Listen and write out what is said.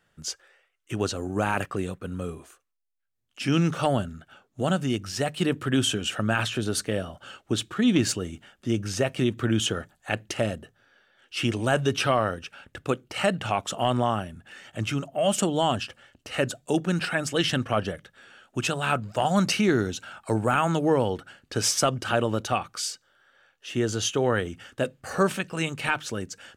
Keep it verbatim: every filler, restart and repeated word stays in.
It was a radically open move. June Cohen, one of the executive producers for Masters of Scale, was previously the executive producer at TED. She led the charge to put TED Talks online, and June also launched TED's Open Translation Project, which allowed volunteers around the world to subtitle the talks. She has a story that perfectly encapsulates